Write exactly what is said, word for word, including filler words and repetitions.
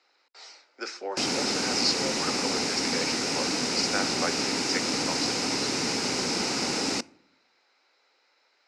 The force also has a small criminal investigation department staffed by three detective constables.